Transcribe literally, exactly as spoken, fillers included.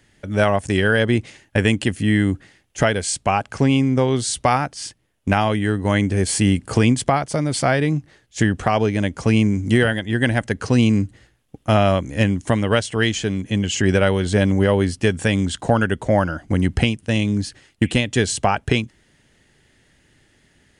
that off the air, Abby. I think if you try to spot clean those spots, now you're going to see clean spots on the siding. So you're probably going to clean. You're you're going to have to clean. Um, and from the restoration industry that I was in, we always did things corner to corner. When you paint things, you can't just spot paint.